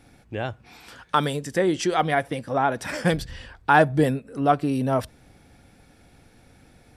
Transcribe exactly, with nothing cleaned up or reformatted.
Yeah. I mean, to tell you the truth, I mean, I think a lot of times I've been lucky enough